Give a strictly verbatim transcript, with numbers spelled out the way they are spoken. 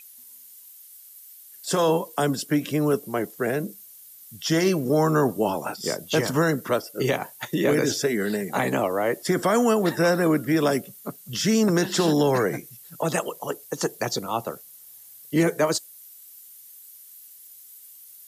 So I'm speaking with my friend, J. Warner Wallace. Yeah, Jim. That's very impressive. Yeah. yeah Way to say your name. I know, right? See, if I went with that, it would be like Jean Mitchell-Laurie. oh, that oh, that's, a, that's an author. Yeah, that was...